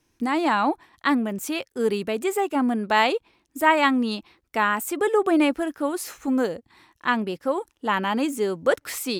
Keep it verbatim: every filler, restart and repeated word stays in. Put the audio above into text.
जोबनायाव, आं मोनसे ओरैबायदि जायगा मोनबाय, जाय आंनि गासिबो लुबैनायफोरखौ सुफुङो, आं बेखौ लानानै जोबोद खुसि।